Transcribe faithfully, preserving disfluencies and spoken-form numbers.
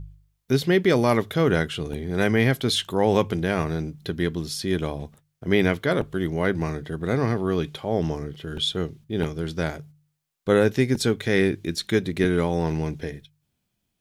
This may be a lot of code, actually, and I may have to scroll up and down and to be able to see it all. I mean, I've got a pretty wide monitor, but I don't have a really tall monitor, so, you know, there's that. But I think it's okay. It's good to get it all on one page.